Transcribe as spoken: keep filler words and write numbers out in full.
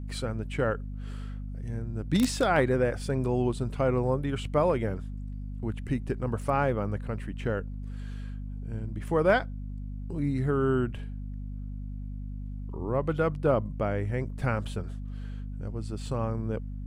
weeks on the chart. And the B-side of that single was entitled Under Your Spell Again, which peaked at number five on the country chart. And before that, we heard Rub-a-Dub-Dub by Hank Thompson. That was a song that